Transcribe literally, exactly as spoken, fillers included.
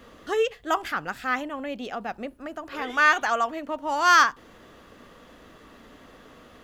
เฮ้ยลองถามราคาให้น้องหน่อยดีเอาแบบไม่ไม่ต้องแพงมากแต่เอาร้องเพลงเพราะๆอ่ะ